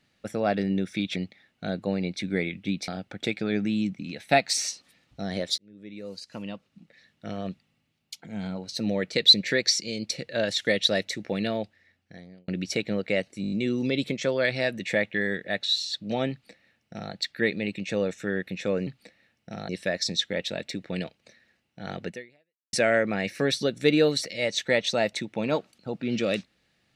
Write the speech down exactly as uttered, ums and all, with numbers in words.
with a lot of the new feature uh, going into greater detail, uh, particularly the effects. Uh, I have some new videos coming up um, uh, with some more tips and tricks in t uh, Scratch Live two point oh. I'm going to be taking a look at the new MIDI controller I have, the Traktor X one. Uh, it's a great MIDI controller for controlling uh, the effects in Scratch Live two point oh. Uh, but there you have it. These are my first look videos at Scratch Live two point oh. Hope you enjoyed.